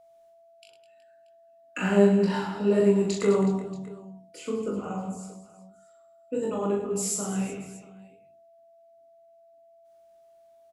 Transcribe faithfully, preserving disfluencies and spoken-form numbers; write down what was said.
and letting it go through the mouth with an audible sigh.